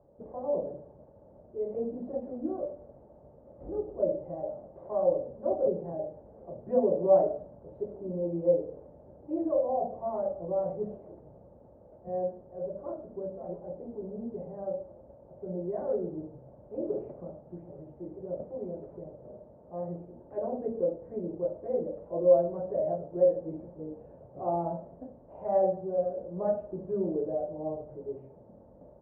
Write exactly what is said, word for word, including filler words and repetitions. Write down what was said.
Parliament in eighteenth century Europe. No place had a parliament. Nobody had a Bill of Rights of sixteen eighty-eight. These are all part of our history. And as a consequence, I, I think we need to have a familiarity with English constitutional history if we're going to fully understand our history. I don't think the Treaty of Westphalia, although I must say I haven't read it recently, uh, has uh, much to do with that long tradition.